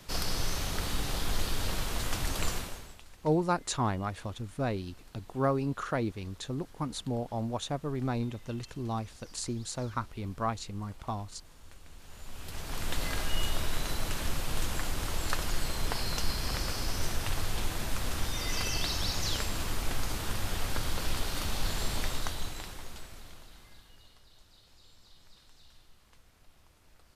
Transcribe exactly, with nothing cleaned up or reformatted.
All that time I felt a vague, a growing craving to look once more on whatever remained of the little life that seemed so happy and bright in my past.